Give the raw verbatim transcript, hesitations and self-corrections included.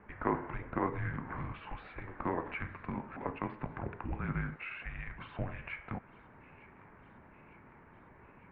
Ficați printați susțin că acceptă această propunere și solicită